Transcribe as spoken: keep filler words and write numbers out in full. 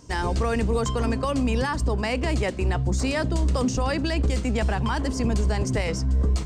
Ο πρώην Υπουργός Οικονομικών μιλά στο Μέγκα για την απουσία του, τον Σόιμπλε και τη διαπραγμάτευση με τους δανειστές.